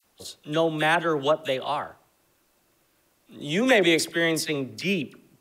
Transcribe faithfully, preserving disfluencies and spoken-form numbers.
no matter what they are. You may be experiencing deep,